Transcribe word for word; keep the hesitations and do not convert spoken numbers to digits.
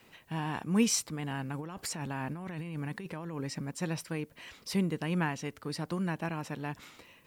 mõistmine on nagu lapsele, noorel inimene kõige olulisem, et sellest võib sündida imesid, kui sa tunned ära selle